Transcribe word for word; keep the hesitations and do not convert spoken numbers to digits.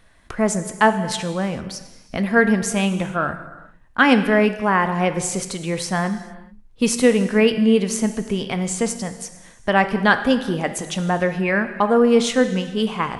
presence of Mister Williams, and heard him saying to her, "I am very glad I have assisted your son. He stood in great need of sympathy and assistance, but I could not think he had such a mother here, although he assured me he had."